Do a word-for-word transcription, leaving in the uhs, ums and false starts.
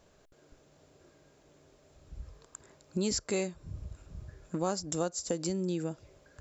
низкое ваз двадцать один нива